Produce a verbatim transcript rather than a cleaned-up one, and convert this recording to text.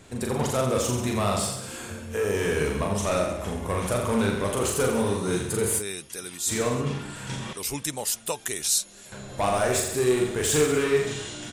¿Cómo están las últimas? Eh, vamos a conectar con el plató externo de trece Televisión. Los últimos toques para este pesebre